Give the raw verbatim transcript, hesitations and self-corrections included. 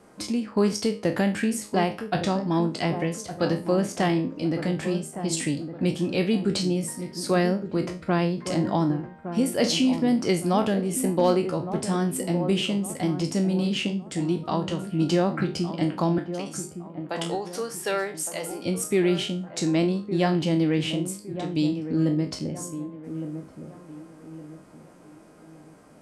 Italy hoisted the country's flag atop Mount Everest for the first time in the country's history, making every Bhutanese swell with pride and honor. His achievement is not only symbolic of Bhutan's ambitions and determination to leap out of mediocrity and commonplace, but also serves as an inspiration to many young generations to be limitless.